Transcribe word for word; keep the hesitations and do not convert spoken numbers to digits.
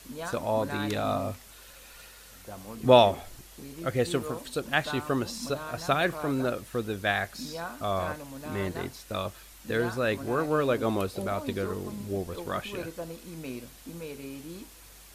yeah, to all the, uh, well, okay, so, for, so actually from a, aside from the, for the vax uh, mandate stuff, there's like, we're, we're like almost about to go to war with Russia.